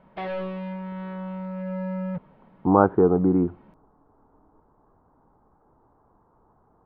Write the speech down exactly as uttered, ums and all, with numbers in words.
Мафия набери.